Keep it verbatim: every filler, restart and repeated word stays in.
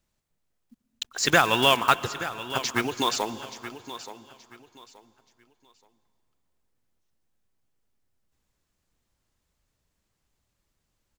سيبيه على الله، ما حد محدش بيموت ناقص عمر.